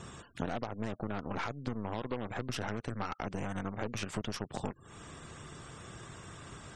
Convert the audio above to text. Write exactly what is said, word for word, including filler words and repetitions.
يعني ابعد ما يكون عنه. لحد النهارده ما بحبش الحاجات المعقده، يعني انا ما بحبش الفوتوشوب خالص.